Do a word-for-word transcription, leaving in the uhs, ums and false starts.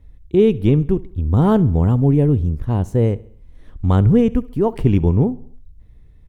এই গেমটোত ইমান মৰামৰি আৰু হিংসা আছে। মানুহে এইটো কিয় খেলিবনো?